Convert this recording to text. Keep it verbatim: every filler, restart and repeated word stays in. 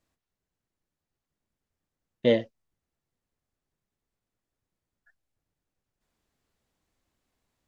예,